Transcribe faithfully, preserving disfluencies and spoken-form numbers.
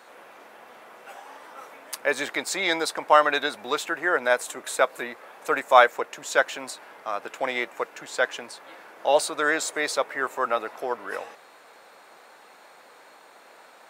As you can see in this compartment, it is blistered here, and that's to accept the thirty-five foot two sections, uh, the twenty-eight foot two sections. Also, there is space up here for another cord reel.